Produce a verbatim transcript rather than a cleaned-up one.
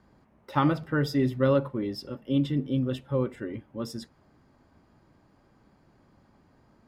Thomas Percy's "Reliques of Ancient English Poetry" was his